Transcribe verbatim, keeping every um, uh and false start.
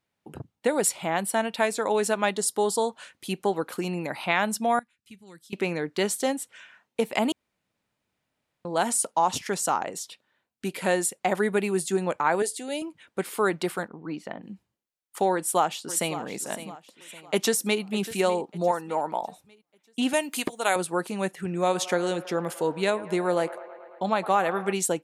there was hand sanitizer always at my disposal. People were cleaning their hands more. People were keeping their distance. If any, less ostracized because everybody was doing what I was doing, but for a different reason. Forward slash the forward same slash reason. The same, the same it just made me just feel made, more normal. Made, Even people that I was working with who knew I was struggling with germophobia, they were like, oh my God, everybody's like